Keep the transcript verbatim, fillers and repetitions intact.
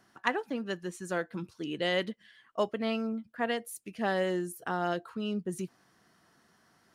I don't think that this is our completed opening credits because uh, Queen Busy